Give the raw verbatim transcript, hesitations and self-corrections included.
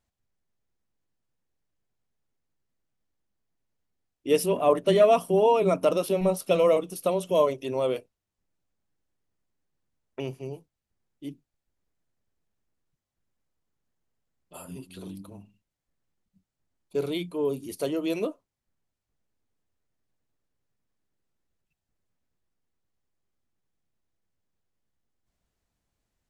Y eso, ahorita ya bajó, en la tarde hace más calor, ahorita estamos como a veintinueve. Ujú. Y, ay, qué rico. Qué rico. ¿Y está lloviendo?